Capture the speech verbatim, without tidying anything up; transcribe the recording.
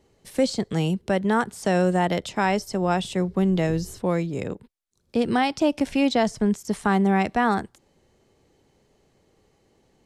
efficiently, but not so that it tries to wash your windows for you. It might take a few adjustments to find the right balance.